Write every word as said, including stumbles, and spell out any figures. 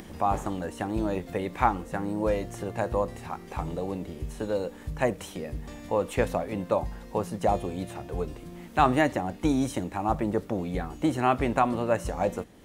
发生了，像因为肥胖，像因为吃太多糖糖的问题，吃的太甜，或者缺少运动，或是家族遗传的问题。那我们现在讲的第一型糖尿病就不一样，第一型糖尿病他们说在小孩子